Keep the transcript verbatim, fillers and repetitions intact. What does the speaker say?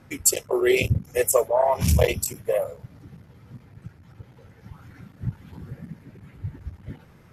be temporary. It's a long way to go.